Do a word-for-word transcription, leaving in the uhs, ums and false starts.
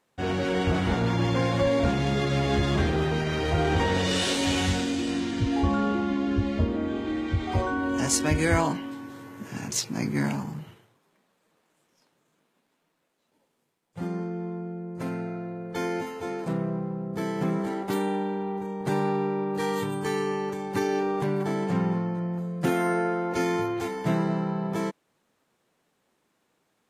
That's my girl. That's my girl.